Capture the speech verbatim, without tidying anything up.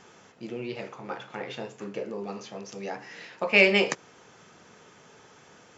we don't really have much connections to get lobangs from, so yeah. Okay, next.